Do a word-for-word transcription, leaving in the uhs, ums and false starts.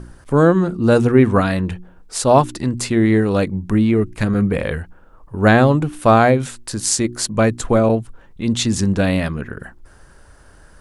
Firm, leathery rind, soft interior like brie or camembert, round five to six by twelve inches in diameter.